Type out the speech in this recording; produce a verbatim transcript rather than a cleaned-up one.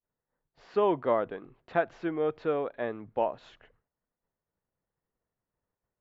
Seoul Garden, Tatsumoto and Bosque.